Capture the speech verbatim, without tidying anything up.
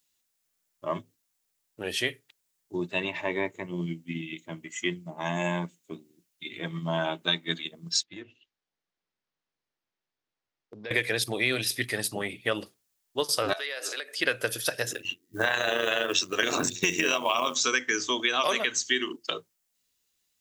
تمام. ماشي. وتاني حاجة كانوا بي كان بيشيل معاه في ال يا إما dagger يا إما spear. الdagger كان اسمه إيه والspear كان اسمه إيه؟ يالّا. بُص هتلاقي أسئلة كتيرة أنت بتفتح لي أسئلة. لا، لا، لا، مش الدرجة دي أنا ما أعرفش أنا كان اسمهم إيه، أنا أعرف إن كان spear وبتاع.